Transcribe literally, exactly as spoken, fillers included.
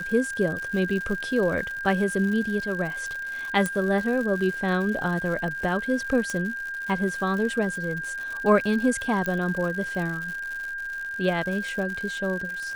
his guilt may be procured by his immediate arrest, as the letter will be found either about his person, at his father's residence, or in his cabin on board the Pharaon. The Abbé shrugged his shoulders.